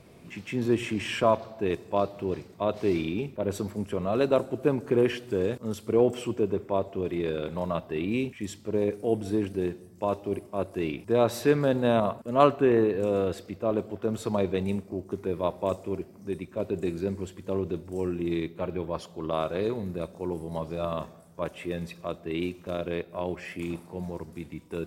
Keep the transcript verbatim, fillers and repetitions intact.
și cincizeci și șapte paturi A T I, care sunt funcționale, dar putem crește înspre opt sute de paturi non-A T I și spre optzeci de paturi A T I. De asemenea, în alte uh, spitale putem să mai venim cu câteva paturi dedicate, de exemplu, Spitalul de Boli Cardiovasculare, unde acolo vom avea pacienți A T I care au și comorbidități